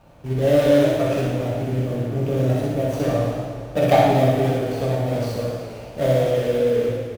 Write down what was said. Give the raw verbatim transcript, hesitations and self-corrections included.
l'idea facendo un attimino il punto della situazione per capire che sono messo. Eh,